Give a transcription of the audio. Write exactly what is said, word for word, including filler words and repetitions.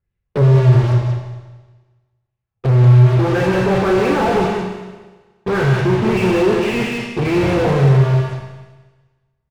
Não deve atrapalhar em nada. Mano, simplesmente eu